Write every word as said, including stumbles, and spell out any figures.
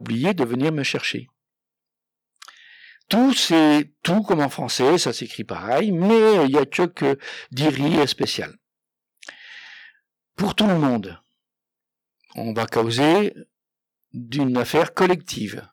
oublié de venir me chercher. Tout, c'est tout comme en français, ça s'écrit pareil, mais il y a quelques diri spéciales. Pour tout le monde, on va causer d'une affaire collective.